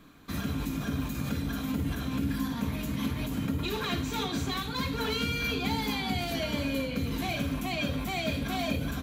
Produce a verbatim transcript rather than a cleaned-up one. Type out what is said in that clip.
有喊受伤来鼓励耶！